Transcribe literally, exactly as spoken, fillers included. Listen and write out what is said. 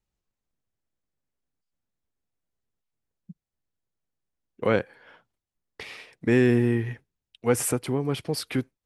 Ouais. Mais ouais, c'est ça, tu vois, moi je pense que